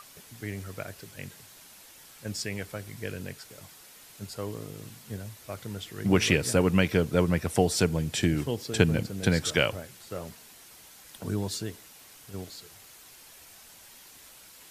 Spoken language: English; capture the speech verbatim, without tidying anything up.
bringing her back to painting and seeing if I could get a Nick scale. And so, uh, you know, talk to Mister Regan. Which, yes, yeah. that would make a that would make a full sibling to full sibling to, to, to Nick scale. Right. So we will see. We will see.